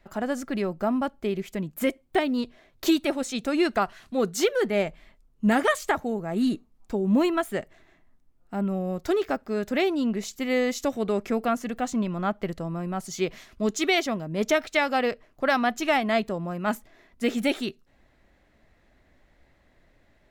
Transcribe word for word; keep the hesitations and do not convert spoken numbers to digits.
体作りを頑張っている人に絶対に聞いてほしいというか、もうジムで流した方がいいと思います。あのとにかくトレーニングしてる人ほど共感する歌詞にもなってると思いますし、モチベーションがめちゃくちゃ上がる、これは間違いないと思います。ぜひぜひ